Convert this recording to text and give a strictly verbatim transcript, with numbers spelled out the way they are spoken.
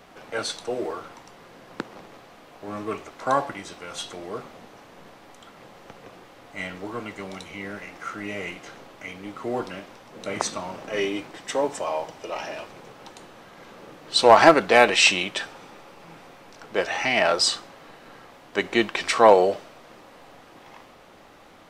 S four. We're going to go to the properties of S four, and we're going to go in here and create a new coordinate based on a control file that I have. So I have a data sheet that has the good control